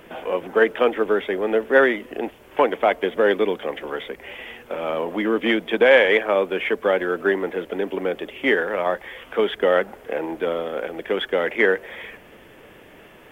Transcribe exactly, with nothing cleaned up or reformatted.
of great controversy when they're very, in point of fact, there's very little controversy. Uh, we reviewed today how the Shiprider Agreement has been implemented here, our Coast Guard and, uh, and the Coast Guard here.